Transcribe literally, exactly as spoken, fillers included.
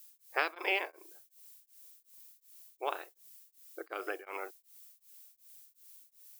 have an end. Why? Because they don't understand.